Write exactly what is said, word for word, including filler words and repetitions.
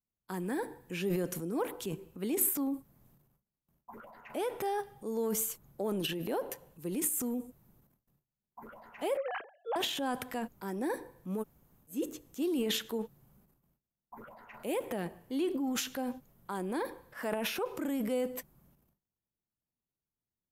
Она живет в норке в лесу. Это лось. Он живет в лесу. Это лошадка. Она может водить тележку. Это лягушка. Она хорошо прыгает.